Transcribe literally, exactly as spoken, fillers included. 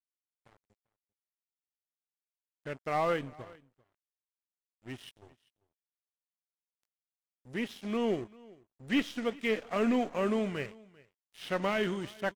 कहता इनका विष्णु विष्णु विश्व के अणु अणु में समाई हुई शक्ति